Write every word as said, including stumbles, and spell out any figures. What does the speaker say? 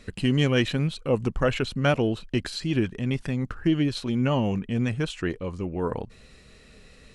Accumulations of the precious metals exceeded anything previously known in the history of the world.